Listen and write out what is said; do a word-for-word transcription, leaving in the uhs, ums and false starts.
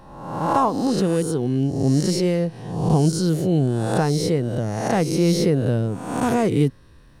到目前为止，我们我们这些同志父母干线的、在接线的，大概也